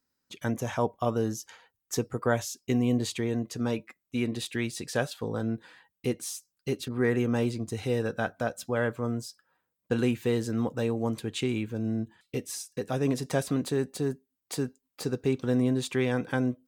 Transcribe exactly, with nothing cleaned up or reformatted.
and to help others to progress in the industry and to make the industry successful. And it's it's really amazing to hear that, that that's where everyone's belief is and what they all want to achieve. And it's it, I think it's a testament to to to to the people in the industry and and